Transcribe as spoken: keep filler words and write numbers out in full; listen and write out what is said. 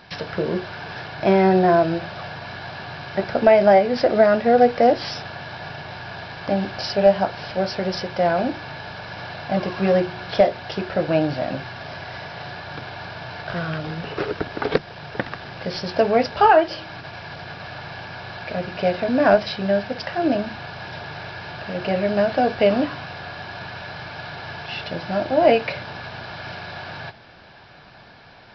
to poo. And um, I put my legs around her like this and sort of help force her to sit down and to really get, keep her wings in. Um, this is the worst part. Gotta get her mouth. She knows what's coming. Gotta get her mouth open. She does not like.